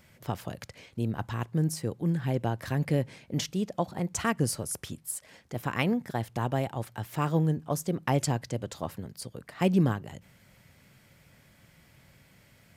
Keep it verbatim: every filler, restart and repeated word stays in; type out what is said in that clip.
verfolgt. Neben Apartments für unheilbar Kranke entsteht auch ein Tageshospiz. Der Verein greift dabei auf Erfahrungen aus dem Alltag der Betroffenen zurück. Heidi Margal.